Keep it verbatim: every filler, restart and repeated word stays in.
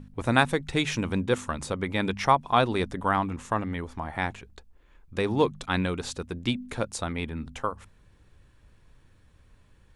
With an affectation of indifference, I began to chop idly at the ground in front of me with my hatchet. They looked, I noticed, at the deep cuts I made in the turf.